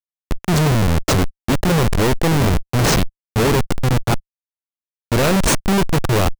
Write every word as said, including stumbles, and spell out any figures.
フランス空国は